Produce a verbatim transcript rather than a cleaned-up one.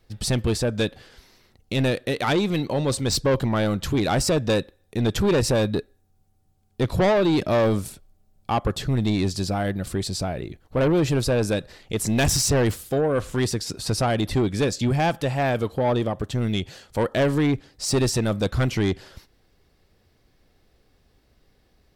simply said that in a, I even almost misspoke in my own tweet. I said that in the tweet, I said equality of opportunity is desired in a free society. What I really should have said is that it's necessary for a free society to exist. You have to have equality of opportunity for every citizen of the country.